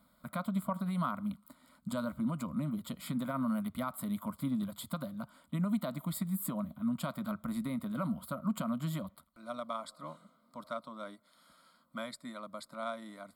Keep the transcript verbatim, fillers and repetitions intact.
Mercato di Forte dei Marmi. Già dal primo giorno, invece, scenderanno nelle piazze e nei cortili della cittadella le novità di questa edizione, annunciate dal presidente della mostra, Luciano Gesiot. L'alabastro, portato dai maestri alabastrai